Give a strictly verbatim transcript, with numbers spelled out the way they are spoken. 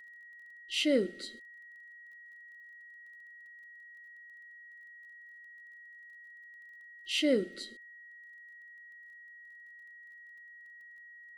shoot, shoot.